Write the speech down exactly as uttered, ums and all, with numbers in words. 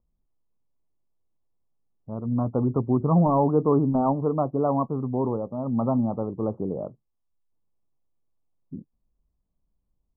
यार मैं तभी तो पूछ रहा हूँ, आओगे तो ही मैं आऊँ, फिर मैं अकेला वहां पे फिर बोर हो जाता हूँ यार, मजा नहीं आता बिल्कुल अकेले यार।